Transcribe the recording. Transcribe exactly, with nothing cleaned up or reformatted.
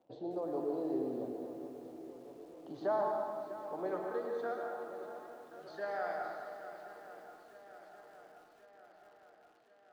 haciendo lo que debía. Quizás con menos prensa, quizás